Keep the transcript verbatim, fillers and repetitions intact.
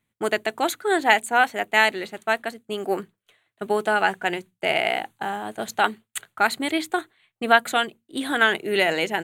Mutta että koskaan sä et saa sitä täydellistä, että vaikka sitten niinku, no puhutaan vaikka nyt tuosta Kashmirista, niin vaikka se on ihanan ylellisen